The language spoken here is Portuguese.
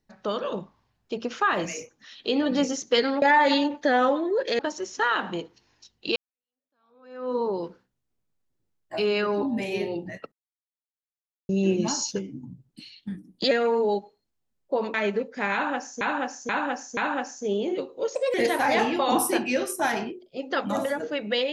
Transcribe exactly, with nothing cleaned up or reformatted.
Torou. O que que faz? E no desespero, e aí então, nunca se sabe. E então eu, Tá com medo, eu, né? isso, eu como saí do carro, assim, carro, assim, carro, assim, carro, assim, eu consegui Você abrir a saiu, porta. conseguiu sair? Então, a primeira Nossa, foi bem